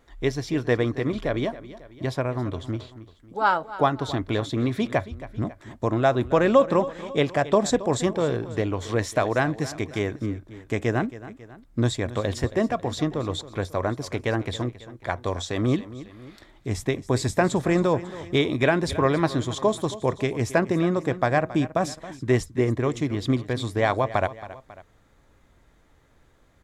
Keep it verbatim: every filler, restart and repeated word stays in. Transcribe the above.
Es decir, de veinte mil que había, ya cerraron dos mil. Wow. ¿Cuántos empleos significa? ¿No? Por un lado. Y por el otro, el catorce por ciento de, de los restaurantes que, que, que quedan, no es cierto, el setenta por ciento de los restaurantes que quedan, que son catorce mil, Este, pues están sufriendo eh, grandes problemas en sus costos porque están teniendo que pagar pipas de, de entre ocho y diez mil pesos de agua para...